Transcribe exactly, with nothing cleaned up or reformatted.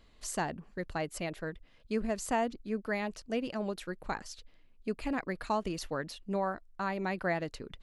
said, replied Sandford. You have said you grant Lady Elmwood's request. You cannot recall these words, nor I my gratitude.